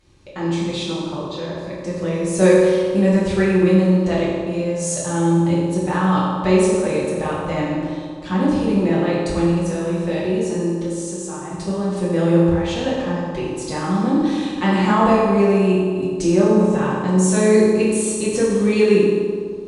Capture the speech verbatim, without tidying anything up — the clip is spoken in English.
and traditional culture, effectively. So, you know, the three women that it is, um, it's about, basically it's about them kind of hitting their late twenties, early thirties, and the societal and familial pressure that kind of beats down on them, and how they really deal with that. And so it's it's a really